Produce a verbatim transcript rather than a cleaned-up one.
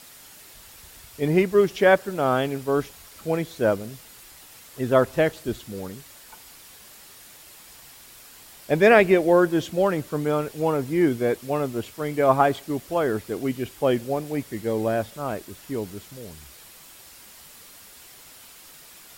In Hebrews chapter nine, in verse twenty-seven, is our text this morning. And then I get word this morning from one of you that one of the Springdale High School players that we just played one week ago last night was killed this morning.